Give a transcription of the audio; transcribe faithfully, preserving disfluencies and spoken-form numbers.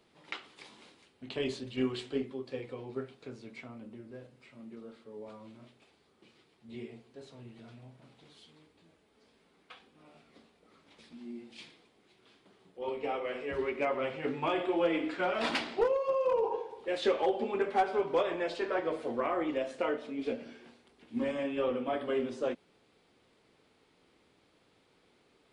in case the Jewish people take over, because they're trying to do that. They're trying to do that for a while now. Yeah, that's all you gotta know about this. Yeah. What we got right here? We got right here microwave cut. Woo! That shit open with the press button. That shit like a Ferrari that starts when you say, man, yo, the microwave is like.